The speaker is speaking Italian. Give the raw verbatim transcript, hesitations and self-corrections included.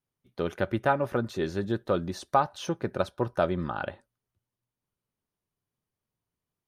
Il capitano francese gettò il dispaccio che trasportava in mare.